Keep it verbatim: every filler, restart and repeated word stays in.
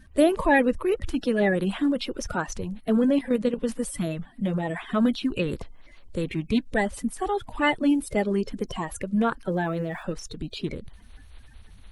They inquired with great particularity how much it was costing, and when they heard that it was the same, no matter how much you ate, they drew deep breaths and settled quietly and steadily to the task of not allowing their host to be cheated.